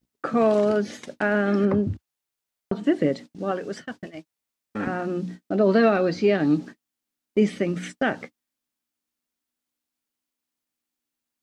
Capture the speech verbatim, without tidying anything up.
because um, I was vivid while it was happening. Um, and although I was young, these things stuck.